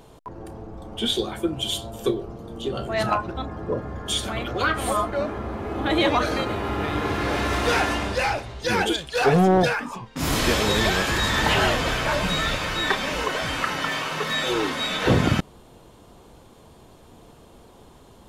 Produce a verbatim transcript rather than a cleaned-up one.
Just laughing, just thought, you know, what's happening? Well, just having a laugh. Why are you laughing? Yes! Yes! Yes! Just, yes! Oh. Yes! Getting rid of it.